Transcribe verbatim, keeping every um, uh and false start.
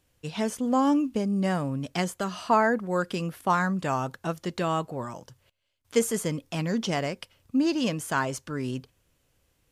has long been known as the hard-working farm dog of the dog world. This is an energetic, medium-sized breed